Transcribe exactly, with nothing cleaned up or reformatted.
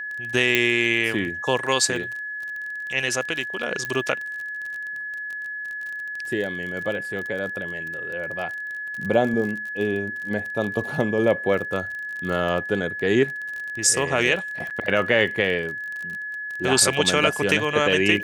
de Sí, Kurt Russell sí, en esa película es brutal. sí, a mí me pareció que era tremendo, de verdad. Brandon, eh, me están tocando la puerta, me va a tener que ir. ¿Listo, Eh, Javier? espero que, que Me las gustó mucho hablar recomendaciones contigo que te di nuevamente.